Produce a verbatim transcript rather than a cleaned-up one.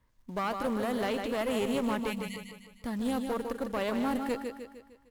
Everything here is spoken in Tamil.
பாத்ரூம்ல லைட் வேற எரிய மாட்டேங்குது. தனியா போறதுக்கு பயமா இருக்கு.